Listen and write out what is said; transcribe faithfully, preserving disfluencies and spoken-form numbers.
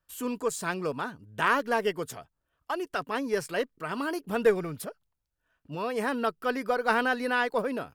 सुनको साङ्लोमा दाग लागेको छ अनि तपाईँ यसलाई प्रामाणिक भन्दै हुनुहुन्छ? म यहाँ नक्कली गरगहना लिन आएको होइन!